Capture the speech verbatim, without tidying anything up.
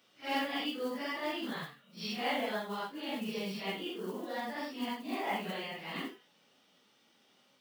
Karena itu kata lima, jika dalam waktu yang dijanjikan itu lantas pihaknya tak dibayarkan,